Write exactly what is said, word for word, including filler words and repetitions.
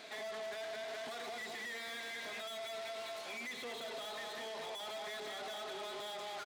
पर इसलिए उन्नीस सौ सैतालीस को हमारा देश आजाद हुआ था।